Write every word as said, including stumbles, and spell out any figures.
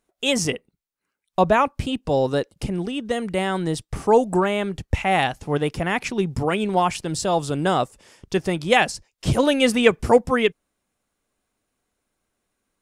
is it about people that can lead them down this programmed path where they can actually brainwash themselves enough to think, yes, killing is the appropriate